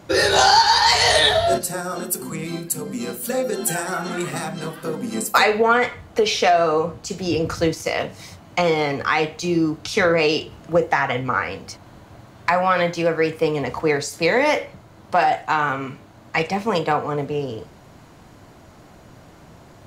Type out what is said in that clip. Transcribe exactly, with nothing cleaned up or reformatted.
The town, it's a queer utopia, flavor town, we have no phobias. I want the show to be inclusive, and I do curate with that in mind. I want to do everything in a queer spirit, but um, I definitely don't want to be